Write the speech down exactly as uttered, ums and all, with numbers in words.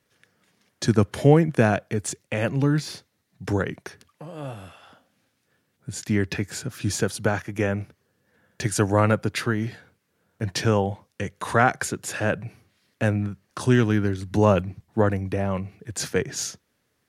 to the point that its antlers break. Uh. This deer takes a few steps back again, takes a run at the tree until it cracks its head, and clearly there's blood running down its face.